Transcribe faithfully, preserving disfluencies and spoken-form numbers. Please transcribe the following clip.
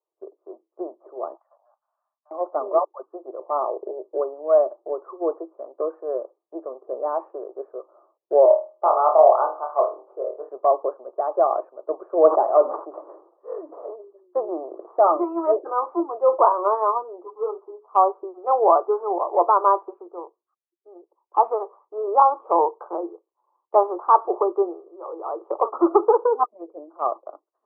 就就自己去完成的。然后反观我自己的话，我我因为我出国之前都是一种填鸭式的，就是我爸妈帮我安排好一切，就是包括什么家教啊什么都不是我想要的事情，自己上就因为可能父母就管了，然后你就不用自己操心。那我就是我我爸妈其实就嗯他是你要求可以，但是他不会对你有要求。那也挺好的。